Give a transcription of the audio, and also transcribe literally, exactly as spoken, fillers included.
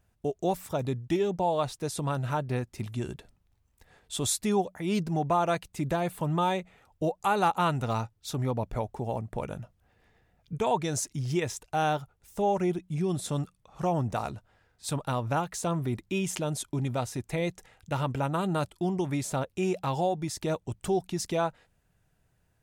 och offra det dyrbaraste som han hade till Gud. Så stor Eid Mubarak till dig från mig och alla andra som jobbar på Koranpodden. Dagens gäst är Thorir Jonsson Hraundal som är verksam vid Islands universitet där han bland annat undervisar i arabiska och turkiska.